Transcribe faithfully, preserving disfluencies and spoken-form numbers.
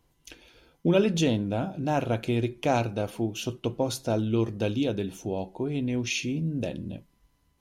Una leggenda narra che Riccarda fu sottoposta all'ordalia del fuoco e ne uscì indenne.